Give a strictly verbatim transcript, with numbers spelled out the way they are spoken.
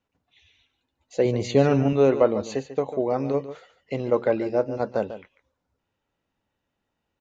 Se inició en el mundo del baloncesto jugando en localidad natal.